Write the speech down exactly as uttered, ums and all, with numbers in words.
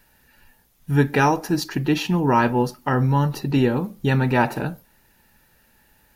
Vegalta's traditional rivals are Montedio Yamagata.